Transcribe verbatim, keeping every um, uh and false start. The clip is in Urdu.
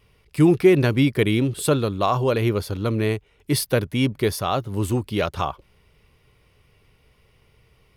کیونکہ نبی کریم صلی اللہ علیہ وسلم نے اس ترتیب کے ساتھ وضوء کیا تھا۔